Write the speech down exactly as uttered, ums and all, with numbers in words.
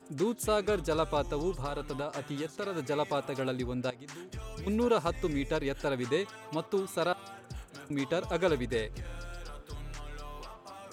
ದೂಧ್ಸಾಗರ್ ಜಲಪಾತವು ಭಾರತದ ಅತಿ ಎತ್ತರದ ಜಲಪಾತಗಳಲ್ಲಿ ಒಂದಾಗಿದ್ದು, ಮುನ್ನೂರ ಹತ್ತು ಮೀಟರ್ ಎತ್ತರವಿದೆ ಮತ್ತು ಸರಾಸರಿ ಮೀಟರ್ ಅಗಲವಿದೆ.